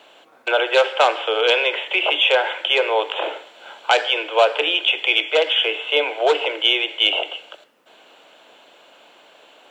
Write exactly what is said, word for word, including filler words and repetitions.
На радиостанцию эн икс тысяча Кенвуд один, два, три, четыре, пять, шесть, семь, восемь, девять, десять.